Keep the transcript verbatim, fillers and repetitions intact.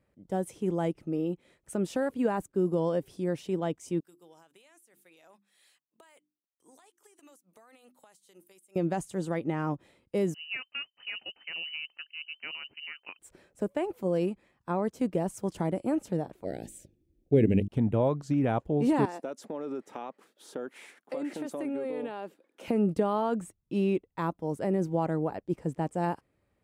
does he like me? Because I'm sure if you ask Google if he or she likes you, Google will have the answer for you. But likely the most burning question facing investors right now is... So thankfully, our two guests will try to answer that for us. Wait a minute. Can dogs eat apples? Yeah. That's, that's one of the top search questions on Google. Interestingly enough, can dogs eat apples? And is water wet? Because that's a